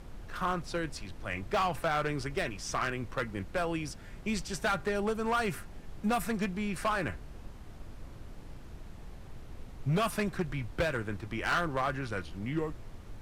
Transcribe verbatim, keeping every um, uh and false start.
concerts, he's playing golf outings. Again, he's signing pregnant bellies. He's just out there living life. Nothing could be finer. Nothing could be better than to be Aaron Rodgers as New York